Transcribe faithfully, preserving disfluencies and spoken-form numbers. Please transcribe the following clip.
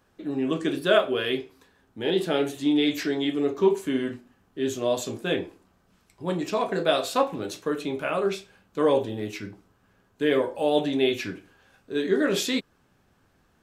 When you look at it that way, many times denaturing even a cooked food is an awesome thing. When you're talking about supplements, protein powders, they're all denatured. They are all denatured. You're going to see